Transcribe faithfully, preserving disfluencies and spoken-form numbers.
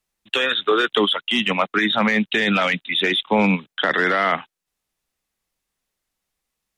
Estoy en el sector de Teusaquillo, más precisamente en la veintiséis con carrera